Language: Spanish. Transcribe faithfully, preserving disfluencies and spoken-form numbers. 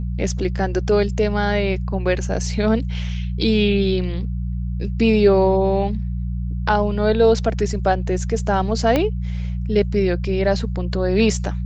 explicando todo el tema de conversación y pidió a uno de los participantes que estábamos ahí, le pidió que diera su punto de vista.